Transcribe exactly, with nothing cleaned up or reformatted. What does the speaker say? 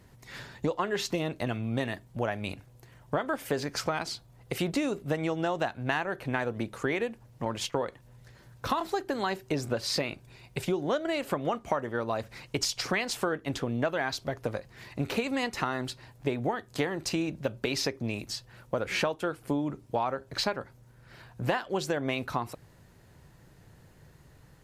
You'll understand in a minute what I mean. Remember physics class? If you do, then you'll know that matter can neither be created nor destroyed. Conflict in life is the same. If you eliminate from one part of your life, it's transferred into another aspect of it. In caveman times, they weren't guaranteed the basic needs, whether shelter, food, water, et cetera. That was their main conflict.